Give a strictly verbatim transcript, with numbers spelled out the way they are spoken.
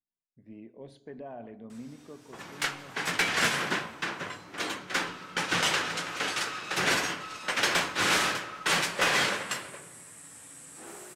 The Ospedale Domenico Cotugno.